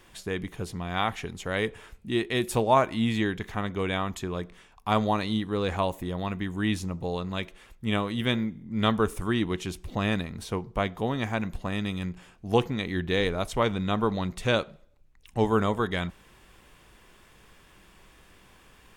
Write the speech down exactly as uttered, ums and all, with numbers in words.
next day because of my actions, right? It's a lot easier to kind of go down to like, I want to eat really healthy. I want to be reasonable. And like, you know, even number three, which is planning. So by going ahead and planning and looking at your day, that's why the number one tip over and over again,